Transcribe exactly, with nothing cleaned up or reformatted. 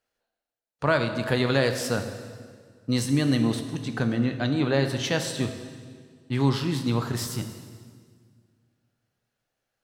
праведника являются неизменными его спутниками, они, они являются частью его жизни во Христе.